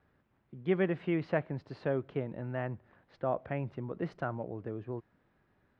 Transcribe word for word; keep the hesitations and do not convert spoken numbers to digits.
Give it a few seconds to soak in and then start painting. But this time what we'll do is we'll